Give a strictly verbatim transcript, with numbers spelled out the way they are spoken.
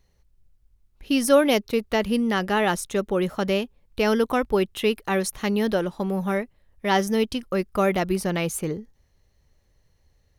ফিজোৰ নেতৃত্বাধীন নাগা ৰাষ্ট্ৰীয় পৰিষদে তেওঁলোকৰ পৈতৃক আৰু স্থানীয় দলসমূহৰ ৰাজনৈতিক ঐক্যৰ দাবী জনাইছিল।